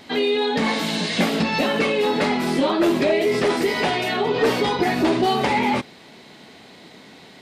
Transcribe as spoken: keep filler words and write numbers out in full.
Só no beijo se ganha um cupom pra concorrer.